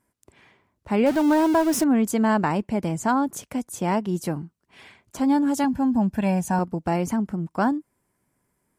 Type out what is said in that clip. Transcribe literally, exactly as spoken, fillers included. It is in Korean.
반려동물 함바구스 물지마 마이패드에서 치카치약 이 종, 천연 화장품 봉프레에서 모바일 상품권,